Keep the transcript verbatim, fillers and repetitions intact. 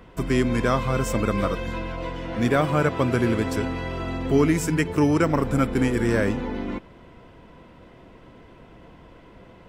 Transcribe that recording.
യും നിരാഹാര സമരം നടത്തി. നിരാഹാര പന്തലിൽ വെച്ച് പോലീസിന്റെ ക്രൂരമർദ്ദനത്തിന് ഇരയായി